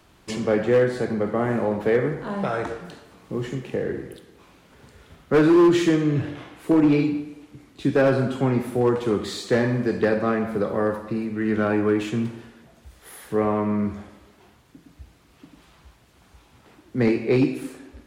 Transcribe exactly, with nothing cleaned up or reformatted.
Motion by Jared, second by Brian. All in favor? Aye. Aye. Motion carried. Resolution forty-eight, two thousand twenty-four to extend the deadline for the R F P reevaluation from May eighth